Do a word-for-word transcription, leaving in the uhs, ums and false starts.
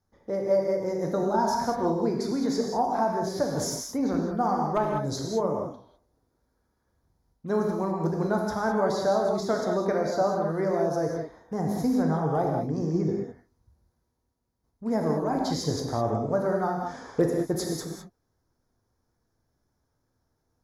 In, in, in the last couple of weeks, we just all have this sense things are not right in this world. And then with, with, with enough time to ourselves, we start to look at ourselves and realize, like, man, things are not right in me either. We have a righteousness problem, whether or not it's, it's, it's